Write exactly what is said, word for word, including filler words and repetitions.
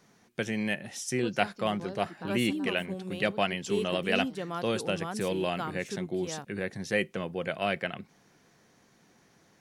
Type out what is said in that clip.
sinne siltä kantilta liikkeelle nyt, kun Japanin suunnalla vielä toistaiseksi ollaan yhdeksänkymmentäkuusi yhdeksänkymmentäseitsemän vuoden aikana.